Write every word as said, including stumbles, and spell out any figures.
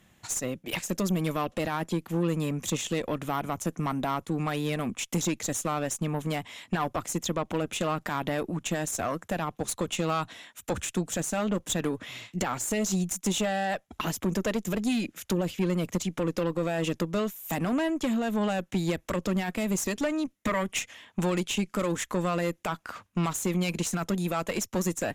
Asi, jak se to zmiňoval, Piráti kvůli nim přišli o dvacet dva mandátů, mají jenom čtyři křesla ve sněmovně. Naopak si třeba polepšila K D U Č S L, která poskočila v počtu křesel dopředu. Dá se říct, že, alespoň to tady tvrdí v tuhle chvíli někteří politologové, že to byl fenomén těchto voleb. Je proto nějaké vysvětlení, proč voliči kroužkovali tak masivně, když se na to díváte i z pozice